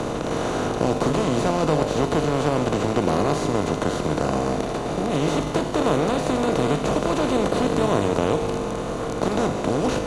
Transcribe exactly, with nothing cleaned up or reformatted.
어, 그게 이상하다고 지적해주는 사람들이 좀 더 많았으면 좋겠습니다. 이십 대 때 만날 수 있는 되게 초보적인 쿨병 아닌가요? 근데 오십